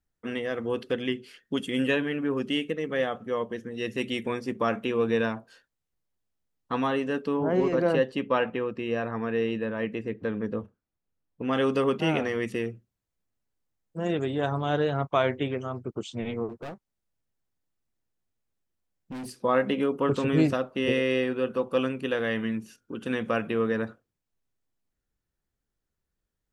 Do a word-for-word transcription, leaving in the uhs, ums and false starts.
हमने यार बहुत कर ली। कुछ एंजॉयमेंट भी होती है कि नहीं भाई आपके ऑफिस में, जैसे कि कौन सी पार्टी वगैरह? हमारे इधर तो भाई बहुत अच्छी अगर अच्छी पार्टी होती है यार, हमारे इधर आईटी सेक्टर में तो। तुम्हारे उधर होती है कि नहीं हाँ, वैसे? नहीं भैया हमारे यहाँ पार्टी के नाम पे कुछ नहीं होता। मीन्स पार्टी के ऊपर तो कुछ भी मीन्स आपके उधर तो कलंक ही लगाए, मीन्स कुछ नहीं पार्टी वगैरह।